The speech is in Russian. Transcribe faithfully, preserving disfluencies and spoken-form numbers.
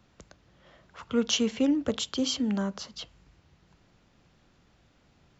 включи фильм почти семнадцать